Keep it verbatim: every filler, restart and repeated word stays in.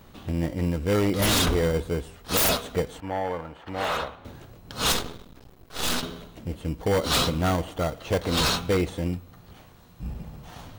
In the, in the very end here, as the rats get smaller and smaller, it's important to now start checking the spacing